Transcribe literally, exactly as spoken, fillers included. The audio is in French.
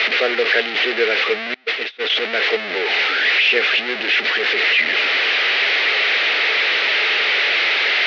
principale localité de la commune est Sossona-Kombo, chef-lieu de sous-préfecture.